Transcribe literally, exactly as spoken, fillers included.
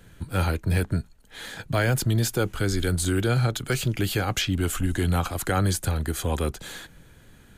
erhalten hätten. Bayerns Ministerpräsident Söder hat wöchentliche Abschiebeflüge nach Afghanistan gefordert.